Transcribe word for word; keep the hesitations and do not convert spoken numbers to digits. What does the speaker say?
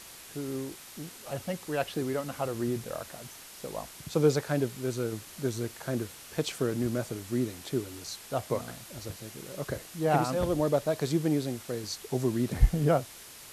who I think we actually we don't know how to read their archives so well. So there's a kind of there's a there's a kind of pitch for a new method of reading too in this Definitely. book, as I take it. Okay. Yeah. Can you say a little bit more about that? Because you've been using the phrase overreading. Yeah.